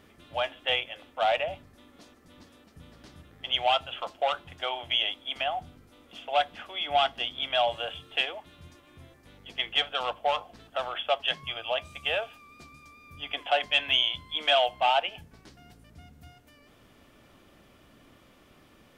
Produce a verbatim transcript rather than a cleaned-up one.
Wednesday, and Friday. And you want this report to go via email. Select who you want to email this to. You can give the report whatever subject you would like to give. You can type in the email body.